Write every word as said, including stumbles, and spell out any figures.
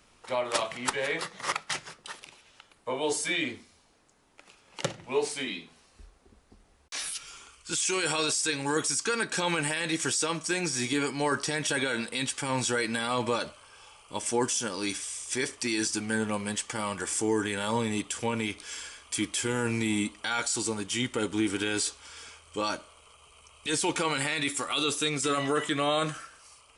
got it off eBay. But we'll see. We'll see. Just show you how this thing works. It's gonna come in handy for some things to give it more attention. I got an inch pounds right now, but unfortunately fifty is the minimum inch pound, or forty, and I only need twenty to turn the axles on the Jeep, I believe it is. But this will come in handy for other things that I'm working on.